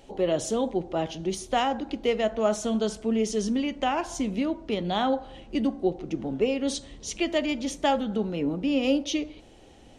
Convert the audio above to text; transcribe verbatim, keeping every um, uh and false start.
Operação por parte do Estado que teve a atuação das polícias militar, civil, penal e do Corpo de Bombeiros, Secretaria de Estado do Meio Ambiente